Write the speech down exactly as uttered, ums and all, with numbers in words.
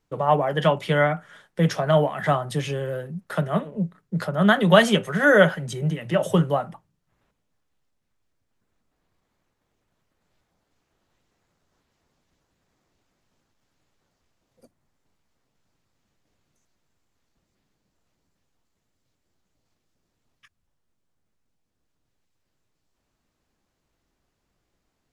酒吧玩的照片儿被传到网上，就是可能可能男女关系也不是很检点，比较混乱吧。